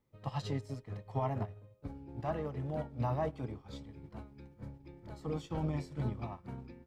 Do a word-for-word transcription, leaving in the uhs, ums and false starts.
と走り続けて壊れない、誰よりも長い距離を走れるんだって、それを証明するには